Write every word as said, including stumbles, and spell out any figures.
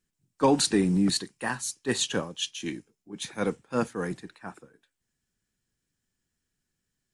Goldstein used a gas discharge tube which had a perforated cathode.